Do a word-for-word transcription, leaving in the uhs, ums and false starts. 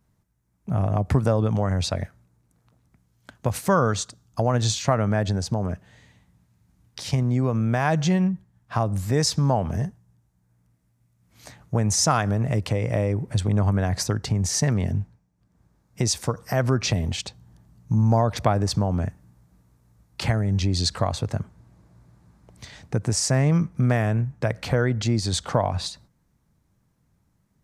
Uh, I'll prove that a little bit more here in a second. But first, I want to just try to imagine this moment. Can you imagine how this moment, when Simon, A K A, as we know him in Acts thirteen, Simeon, is forever changed, marked by this moment, carrying Jesus' cross with him? That the same man that carried Jesus' cross